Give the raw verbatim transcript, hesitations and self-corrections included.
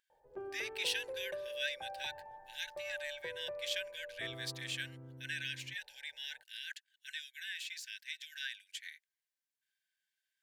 તે કિશનગઢ હવાઈ મથક, ભારતીય રેલવેના કિશનગઢ રેલવે સ્ટેશન અને રાષ્ટ્રીય ધોરીમાર્ગ આઠ અને ઓગણએંશી સાથે જોડાયેલું છે.